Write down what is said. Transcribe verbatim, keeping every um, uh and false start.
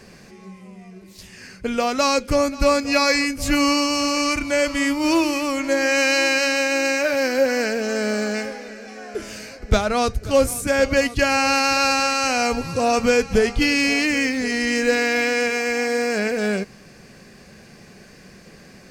لالا کن دنیا اینجور نمیمونه، برات قصه بگم خوابت بگیره.